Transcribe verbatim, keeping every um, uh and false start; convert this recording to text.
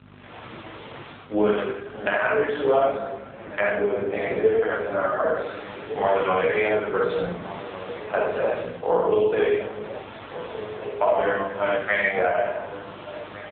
would matter to us and would make a difference in our hearts more than what any other person has said or will say. Father, I'm praying that